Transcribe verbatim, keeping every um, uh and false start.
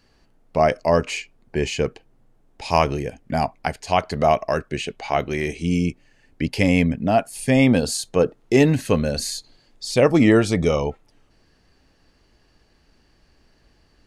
by Archbishop Paglia. Now, I've talked about Archbishop Paglia. He became not famous, but infamous several years ago